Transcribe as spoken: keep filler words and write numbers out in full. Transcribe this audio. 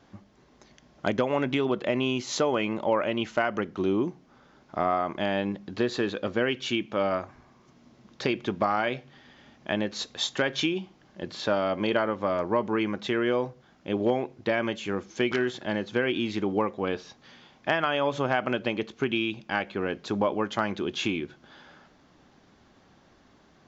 I don't want to deal with any sewing or any fabric glue, um, and this is a very cheap uh, tape to buy, and it's stretchy. It's uh, made out of a rubbery material. It won't damage your figures, and it's very easy to work with, and I also happen to think it's pretty accurate to what we're trying to achieve.